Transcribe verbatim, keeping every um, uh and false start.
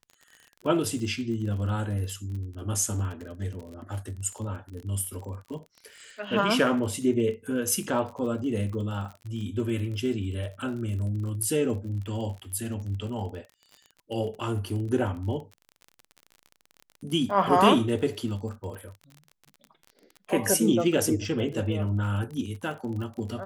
Quando si decide di lavorare sulla massa magra, ovvero la parte muscolare del nostro corpo, eh, Ah, diciamo si deve, eh, si calcola di regola di dover ingerire almeno uno zero virgola otto, zero virgola nove o anche un grammo di ah, proteine per chilo corporeo, ho che capito, ho significa capito, ho semplicemente avere capito. una dieta con una quota